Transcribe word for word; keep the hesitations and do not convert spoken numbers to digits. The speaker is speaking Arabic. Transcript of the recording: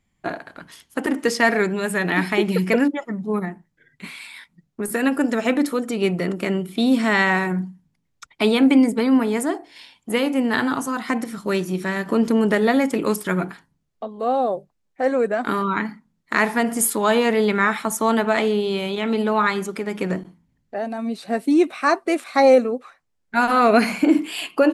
فترة تشرد مثلا او حاجة ما كانوش بيحبوها. بس انا كنت بحب طفولتي جدا، كان فيها ايام بالنسبة لي مميزة، زائد ان انا اصغر حد في اخواتي فكنت مدللة الاسرة بقى. الله، حلو ده. اه ع- عارفة انت الصغير اللي معاه حصانة بقى ي- يعمل اللي هو عايزه كده كده. انا مش هسيب حد في حاله. اه كنت